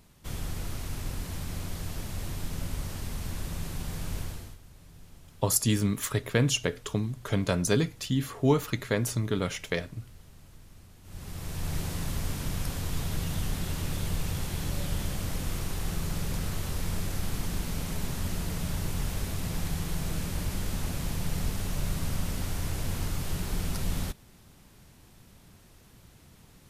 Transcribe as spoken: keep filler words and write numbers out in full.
Aus diesem Frequenzspektrum können dann selektiv hohe Frequenzen gelöscht werden.